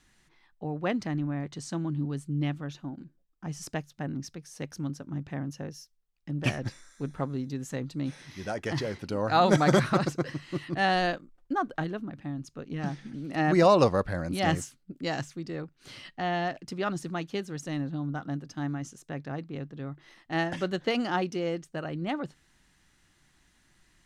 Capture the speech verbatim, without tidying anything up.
or went anywhere to someone who was never at home. I suspect spending six months at my parents' house in bed would probably do the same to me. Did that get you out the door? Oh my God. Uh, not, I love my parents, but yeah. Uh, we all love our parents, Yes, Dave. Yes, we do. Uh, to be honest, if my kids were staying at home that length of time, I suspect I'd be out the door. Uh, but the thing I did that I never... Th-